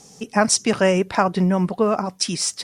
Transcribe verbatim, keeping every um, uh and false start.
inspiré par de nombreux artistes.